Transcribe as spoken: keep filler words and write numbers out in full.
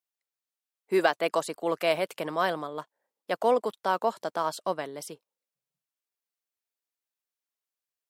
Hyvä tekosi kulkee hetken maailmalla ja kolkuttaa kohta taas ovellesi.